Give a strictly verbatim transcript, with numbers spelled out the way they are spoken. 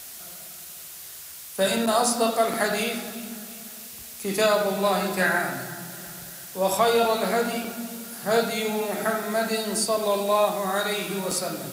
فإن أصدق الحديث كتاب الله تعالى، وخير الهدي هدي محمد صلى الله عليه وسلم،